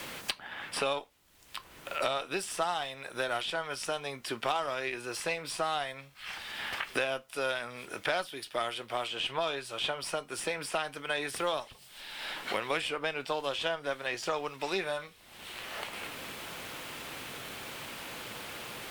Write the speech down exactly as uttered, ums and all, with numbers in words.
So, uh, this sign that Hashem is sending to Paroi is the same sign that uh, in the past week's Parsha, Parsha Shmois, Hashem sent the same sign to Bnei Yisrael. When Moshe Rabbeinu told Hashem that Bnei Yisrael wouldn't believe him,